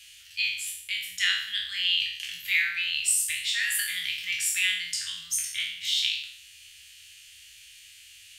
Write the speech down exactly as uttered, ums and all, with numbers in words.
it's it's definitely very spacious, and it can expand into almost any shape.